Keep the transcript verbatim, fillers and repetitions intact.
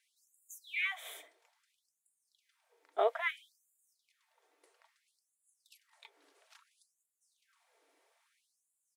Yes. Okay.